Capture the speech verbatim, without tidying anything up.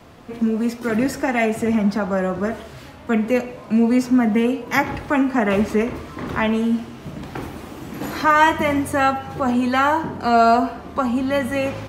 Movies produce करायचे ह्यांच्याबरोबर, पण ते मूवीजमध्ये ॲक्ट पण करायचे. आणि हा त्यांचा पहिला पहिलं जे